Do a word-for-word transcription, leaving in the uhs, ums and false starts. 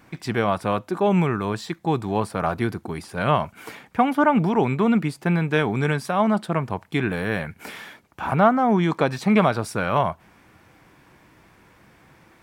집에 와서 뜨거운 물로 씻고 누워서 라디오 듣고 있어요. 평소랑 물 온도는 비슷했는데 오늘은 사우나처럼 덥길래 바나나 우유까지 챙겨 마셨어요.